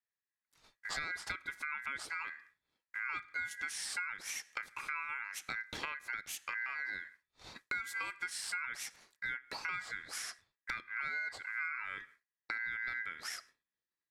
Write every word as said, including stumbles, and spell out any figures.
So let's take the very first one. What is the source of crimes and conflicts among you? Is not the source your pleasures, but Lord's eye and your members?